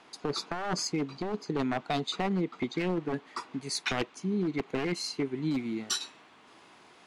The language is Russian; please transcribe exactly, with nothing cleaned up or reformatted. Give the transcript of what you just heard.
что стало свидетелем окончания периода деспотии и репрессий в Ливии.